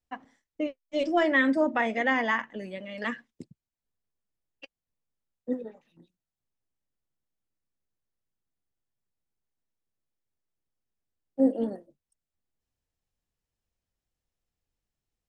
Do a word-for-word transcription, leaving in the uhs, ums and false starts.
ตีถ้วยน้ำทั่วไปก็ได้ละหรือยังไงนะอืมอืมอืม